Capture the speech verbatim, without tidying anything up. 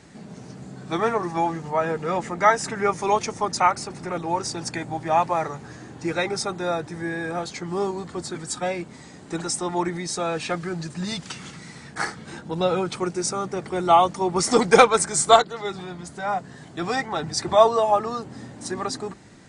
Hvad mener du, hvor vi er på vej hernede? For en gang skal vi have fået lov til at få en taxa for det der lorteselskab, hvor vi arbejder. De ringer sådan der, de vil have os streamet ud på T V tre. Den der sted, hvor de viser Champions League. Jeg tror, det er sådan, der Brian Laudrup og sådan der, man skal snakke med, hvis det er. Jeg ved ikke, man. Vi skal bare ud og holde ud. Se, hvad der skal ud.